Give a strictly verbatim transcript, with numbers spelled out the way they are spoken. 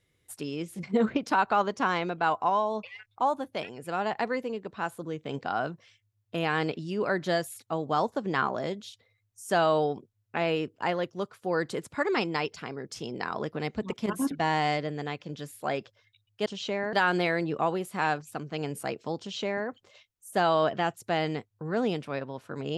We talk all the time about all all the things, about everything you could possibly think of. And you are just a wealth of knowledge. So I I like look forward to, it's part of my nighttime routine now. Like when I put the kids to bed, and then I can just like get to share it on there, and you always have something insightful to share. So that's been really enjoyable for me.